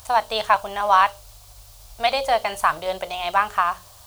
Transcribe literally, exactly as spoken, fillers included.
สวัสดีค่ะคุณนวัดไม่ได้เจอกันสามเดือนเป็นยังไงบ้างคะ